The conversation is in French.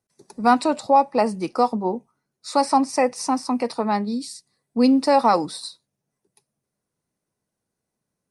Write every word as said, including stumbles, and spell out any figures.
vingt-trois place des Corbeaux, soixante-sept, cinq cent quatre-vingt-dix, Winterhouse